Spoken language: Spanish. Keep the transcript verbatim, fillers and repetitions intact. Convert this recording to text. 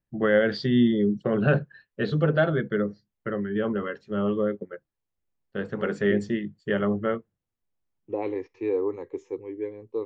Voy a ver si son las- es súper tarde, pero, pero me dio hambre, a ver si me hago algo de comer. Entonces, ¿te parece bien Ok, si, si hablamos luego? dale, sí, de una, que estés muy bien entonces.